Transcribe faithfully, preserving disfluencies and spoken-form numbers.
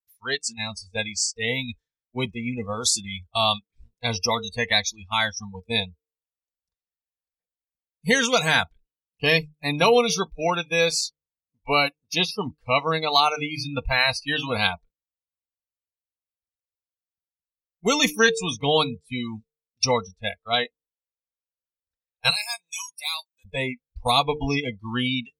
Fritz announces that he's staying with the university um, as Georgia Tech actually hires from within. Here's what happened, okay? And no one has reported this, but just from covering a lot of these in the past, here's what happened. Willie Fritz was going to Georgia Tech, right? And I have no doubt that they probably agreed